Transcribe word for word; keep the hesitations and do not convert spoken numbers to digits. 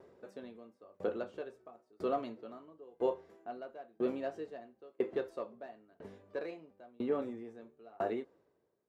in console per lasciare spazio solamente un anno dopo all'Atari duemilaseicento che piazzò ben trenta milioni di esemplari